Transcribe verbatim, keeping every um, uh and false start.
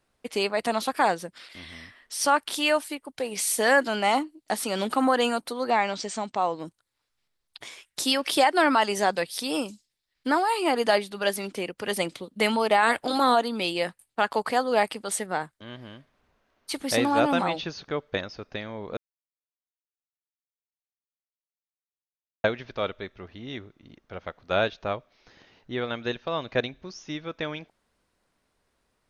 vai ter, vai estar na sua casa. Uhum. Só que eu fico pensando, né? Assim, eu nunca morei em outro lugar, não sei São Paulo. Que o que é normalizado aqui não é a realidade do Brasil inteiro. Por exemplo, demorar uma hora e meia para qualquer lugar que você vá. Uhum. Tipo, É isso não é normal. exatamente isso que eu penso. Eu tenho. Saiu de Vitória pra ir pro Rio, e pra faculdade e tal. E eu lembro dele falando que era impossível ter um encontro